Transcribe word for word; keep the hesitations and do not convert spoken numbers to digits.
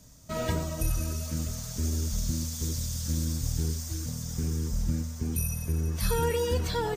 थोड़ी थोड़ी